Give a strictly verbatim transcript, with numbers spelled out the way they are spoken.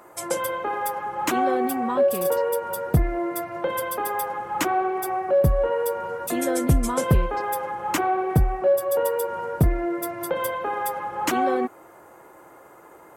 E-learning market. E-learning market. E-learn